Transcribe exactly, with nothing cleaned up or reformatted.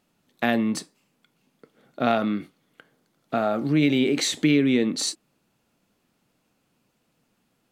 and um, uh, really experience